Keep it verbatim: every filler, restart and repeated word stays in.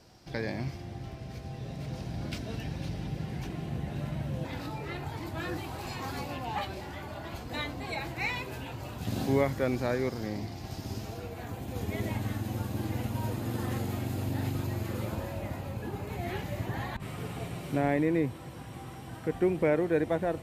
kayaknya. Buah dan sayur nih. Nah ini nih gedung baru dari pasar